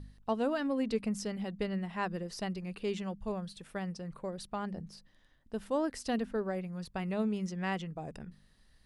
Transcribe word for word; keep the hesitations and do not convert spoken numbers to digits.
Although Emily Dickinson had been in the habit of sending occasional poems to friends and correspondents, the full extent of her writing was by no means imagined by them.